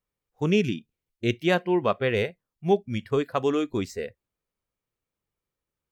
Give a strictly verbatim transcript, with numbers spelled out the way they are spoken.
শুনিলি এতিয়া তোৰ বাপেৰে মোক মিঠৈ খাবলৈ কৈছে